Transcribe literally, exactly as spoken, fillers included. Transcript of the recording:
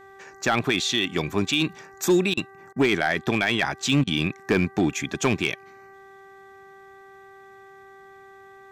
将会是永丰金租赁未来东南亚经营跟布局的重点。